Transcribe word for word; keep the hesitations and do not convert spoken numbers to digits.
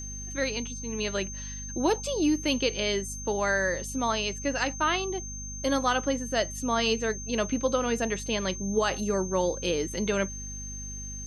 It's very interesting to me of like, what do you think it is for sommeliers? Because I find in a lot of places that sommeliers are, you know, people don't always understand like what your role is and don't